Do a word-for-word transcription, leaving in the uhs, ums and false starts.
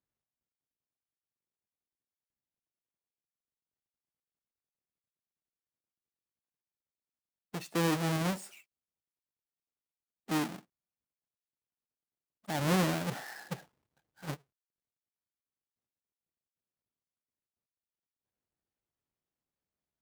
اشتري من مصر. إمم. عمومًا